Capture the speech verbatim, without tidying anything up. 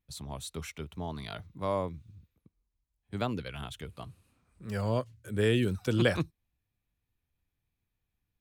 som har störst utmaningar. Vad, hur vänder vi den här skutan? Ja, det är ju inte lätt.